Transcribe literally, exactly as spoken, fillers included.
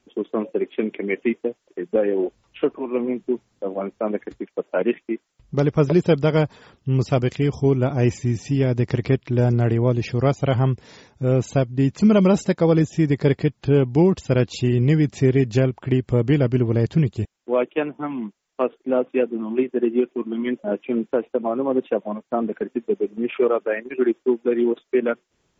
خصوصا سلیکشن کمیټې ته دا یو ښه ټورنمنټ و د افغانستان د کرکټ په تاریخ کې. بلې فضلي صاحب دغه مسابقې خو له آی سی سی یا د کرکټ له نړیوالې شورا سره هم ثبت دي. څومره مرسته کولی شي د کرکټ بورډ سره چې نوې څېرې جلب کړي په بېلابېلو ولایتونو کې؟ واقعا هم فرست کلاس یا د لومړۍ درجې ټورنمنټ چې تاسو ته معلومه ده چې افغانستان د کرکټ د بدني شورا دایمي غړیتوب لري اوس فعلا